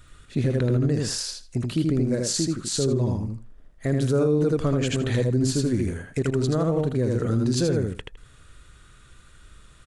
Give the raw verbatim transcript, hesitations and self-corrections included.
She had done amiss in keeping that secret so long, and though the punishment had been severe, it was not altogether undeserved.